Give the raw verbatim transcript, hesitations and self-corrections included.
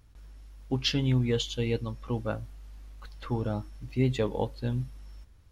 "Uczynił jeszcze jedną próbę, która, wiedział o tym."